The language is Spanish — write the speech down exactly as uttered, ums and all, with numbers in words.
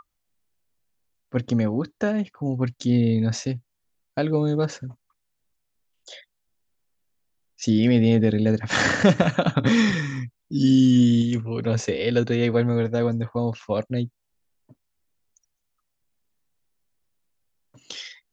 Porque me gusta, es como porque, no sé, algo me pasa. Sí, me tiene terrible atrapado. Y pues, no sé, el otro día igual me acordaba cuando jugamos Fortnite.